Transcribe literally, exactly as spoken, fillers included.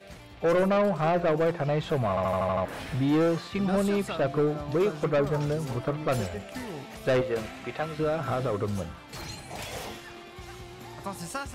अरनाव हा जावबाय थानाय समाव बियो सिंहनि फिसाखौ बै खदालजोंनो बुथारफ्लाङो जायजों बिथांजोआ हा जावदोंमोन।